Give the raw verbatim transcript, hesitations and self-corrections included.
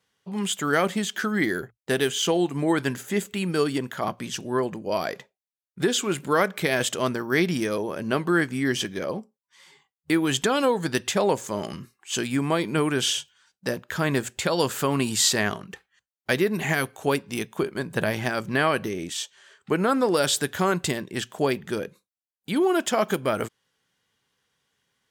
albums throughout his career that have sold more than fifty million copies worldwide. This was broadcast on the radio a number of years ago. It was done over the telephone, so you might notice that kind of telephony sound. I didn't have quite the equipment that I have nowadays, but nonetheless the content is quite good. You want to talk about a